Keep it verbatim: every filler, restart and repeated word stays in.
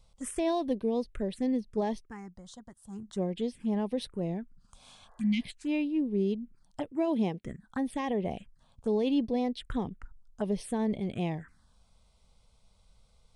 The sale of the girl's person is blessed by a bishop at Saint George's, Hanover Square. The next year you read, at Roehampton, on Saturday, the Lady Blanche Pump of a son and heir.